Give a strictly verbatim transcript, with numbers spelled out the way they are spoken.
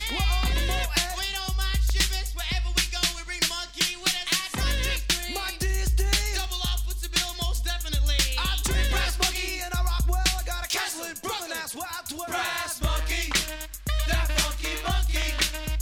We're all promoting. We don't mind shivers. Wherever we go, we bring the monkey with us. Act my D. My D is D. Double off with the bill, most definitely. I'm Trey Brass Monkey and I rock well. I got a castle in Brooklyn. That's where I dwell. Brass Monkey. That funky monkey.